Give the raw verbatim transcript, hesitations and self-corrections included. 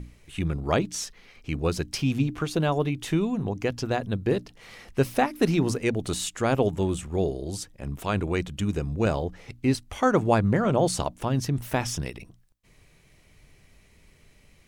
human rights. He was a T V personality too, and we'll get to that in a bit. The fact that he was able to straddle those roles and find a way to do them well is part of why Marin Alsop finds him fascinating.